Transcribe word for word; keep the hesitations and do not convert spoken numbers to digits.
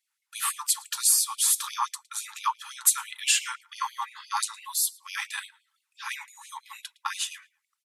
Bevorzugtes Substrat sind Laubhölzer wie Esche, Ahorn, Haselnuss, Weide, Hainbuche und Eiche.